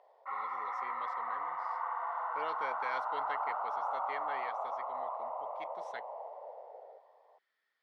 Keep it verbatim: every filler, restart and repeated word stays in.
conoces así más o menos. Pero te, te das cuenta que pues esta tienda ya está así como que un poquito sac